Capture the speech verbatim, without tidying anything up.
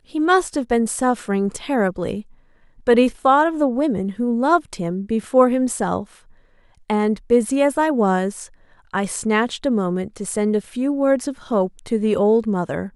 He must have been suffering terribly, but he thought of the women who loved him before himself, and, busy as I was, I snatched a moment to send a few words of hope to the old mother,